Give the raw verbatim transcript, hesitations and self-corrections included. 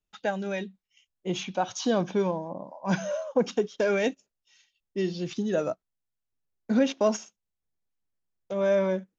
Père Noël. Et je suis partie un peu en, en cacahuète et j'ai fini là-bas. Oui, je pense. Ouais, ouais.